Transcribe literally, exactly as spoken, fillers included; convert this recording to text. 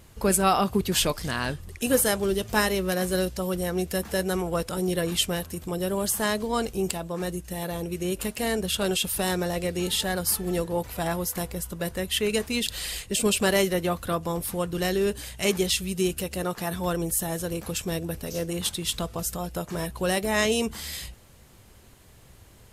A, a kutyusoknál. Igazából ugye pár évvel ezelőtt, ahogy említetted, nem volt annyira ismert itt Magyarországon, inkább a mediterrán vidékeken, de sajnos a felmelegedéssel a szúnyogok felhozták ezt a betegséget is, és most már egyre gyakrabban fordul elő. Egyes vidékeken akár harminc százalékos megbetegedést is tapasztaltak már kollégáim.